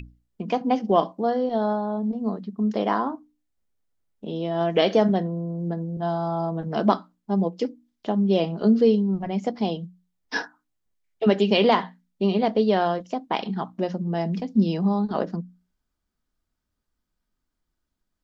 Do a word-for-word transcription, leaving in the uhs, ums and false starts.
tìm cách network với uh, mấy người trong công ty đó, thì uh, để cho mình mình uh, mình nổi bật hơn một chút trong dàn ứng viên mà đang xếp hàng. Nhưng mà chị nghĩ là chị nghĩ là bây giờ các bạn học về phần mềm chắc nhiều hơn học về phần